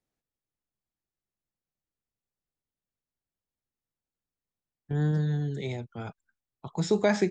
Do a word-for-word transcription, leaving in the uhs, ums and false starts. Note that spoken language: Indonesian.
Hmm, iya Kak. Aku suka sih